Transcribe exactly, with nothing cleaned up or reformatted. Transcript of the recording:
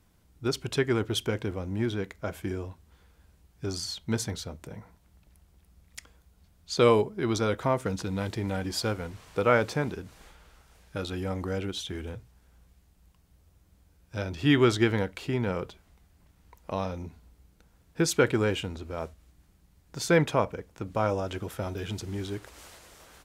This particular perspective on music, I feel, is missing something. So it was at a conference in nineteen ninety-seven that I attended as a young graduate student, and he was giving a keynote on his speculations about the same topic, the biological foundations of music.